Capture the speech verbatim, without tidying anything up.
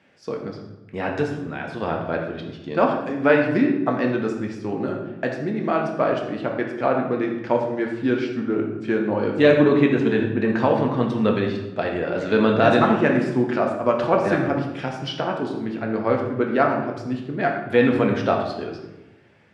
Zeugnisse. Ja, das, naja, so weit würde ich nicht gehen. Doch, weil ich will am Ende das nicht so, ne? Als minimales Beispiel, ich habe jetzt gerade überlegt, kaufen wir vier Stühle, vier neue. Ja gut, okay, das mit dem, mit dem Kauf und Konsum, da bin ich bei dir. Also wenn man da das mache ich ja nicht so krass, aber trotzdem ja. habe ich einen krassen Status um mich angehäuft über die Jahre und habe es nicht gemerkt. Wenn du von dem Status redest.